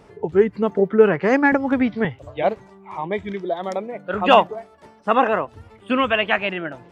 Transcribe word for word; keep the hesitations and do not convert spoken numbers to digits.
अबे इतना पॉपुलर है क्या मैडम के बीच में? यार हमें क्यों नहीं बुलाया मैडम ने? रुक जाओ, सब्र करो, सुनो पहले क्या कह रही है मैडम।